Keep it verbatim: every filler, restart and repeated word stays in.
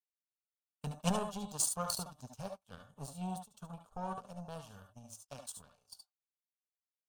An energy dispersive detector is used to record and measure these X-rays.